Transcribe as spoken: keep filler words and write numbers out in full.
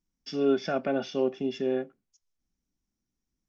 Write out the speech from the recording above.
是下班的时候听一些